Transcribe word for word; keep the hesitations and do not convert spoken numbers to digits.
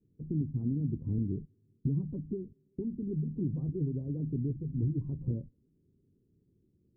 की निशानियां दिखाएंगे, यहाँ तक कि उनके लिए बिल्कुल वाज़ेह हो जाएगा कि बेशक वही हक है